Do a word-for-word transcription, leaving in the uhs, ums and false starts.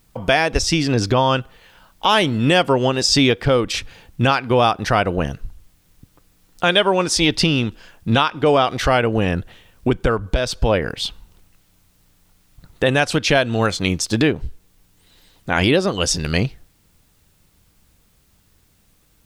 how bad the season has gone, I never want to see a coach not go out and try to win. I never want to see a team not go out and try to win with their best players. And that's what Chad Morris needs to do. Now, he doesn't listen to me.